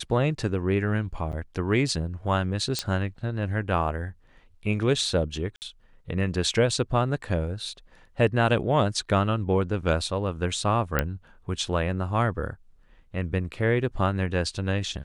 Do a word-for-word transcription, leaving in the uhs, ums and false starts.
explain to the reader in part the reason why Missus Huntington and her daughter, English subjects, and in distress upon the coast, had not at once gone on board the vessel of their sovereign which lay in the harbor, and been carried upon their destination.